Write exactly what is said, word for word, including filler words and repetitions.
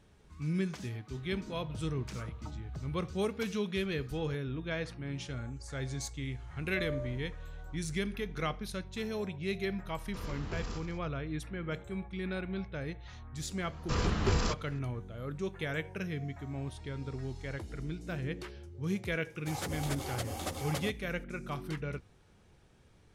मिलते हैं, तो गेम को आप जरूर ट्राई कीजिए। नंबर फोर पे जो गेम है वो है लुगाइस मैंशन। साइज इसकी हंड्रेड एम बी है। इस गेम के ग्राफिक्स अच्छे हैं और ये गेम काफ़ी फन टाइप होने वाला है। इसमें वैक्यूम क्लीनर मिलता है जिसमें आपको भूत पकड़ना होता है और जो कैरेक्टर है मिकी माउस के अंदर वो कैरेक्टर मिलता है, वही कैरेक्टर इसमें मिलता है और ये कैरेक्टर काफ़ी डर